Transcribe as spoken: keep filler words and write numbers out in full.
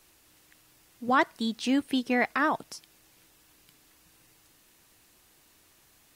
What did you figure out?